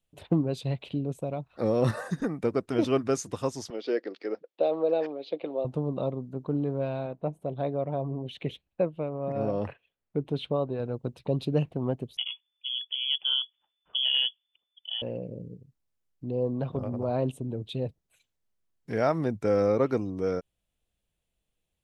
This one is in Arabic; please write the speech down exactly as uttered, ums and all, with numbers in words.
مشاكل بصراحة. اه. انت كنت مشغول بس تخصص مشاكل كده. كنت عمال أعمل مشاكل مع طوب الأرض، كل ما تحصل حاجة أروح أعمل مشكلة. فما اه. كنتش فاضي يعني، كنت كانش ده اهتماماتي بس. ن- ناخد اه. معاه السندوتشات. يا عم انت راجل